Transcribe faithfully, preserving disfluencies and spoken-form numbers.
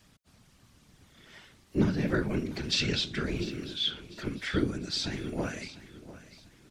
Not everyone can see his dreams come true in the same way.